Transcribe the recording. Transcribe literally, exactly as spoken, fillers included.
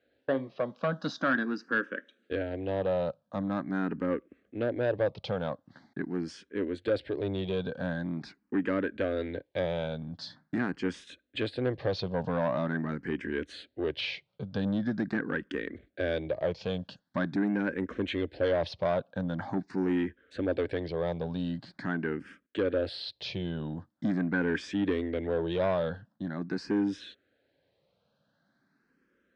From from front to start, it was perfect. Yeah, I'm not uh I'm not mad about not mad about the turnout. It was it was desperately needed, and we got it done. And yeah, just just an impressive overall outing by the Patriots, which they needed the get right game. And I think by doing that and clinching a playoff spot, and then hopefully some other things around the league kind of get us to even better seeding than where we are. You know, this is.